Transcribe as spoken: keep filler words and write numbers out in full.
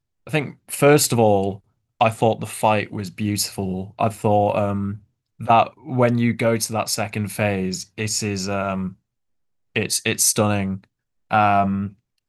I think first of all, I thought the fight was beautiful. I thought um that when you go to that second phase, it is um it's it's stunning. Um